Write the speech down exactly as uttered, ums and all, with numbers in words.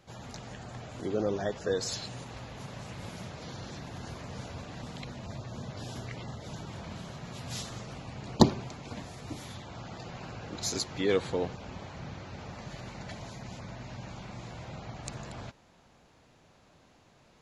You're gonna like this. This is beautiful.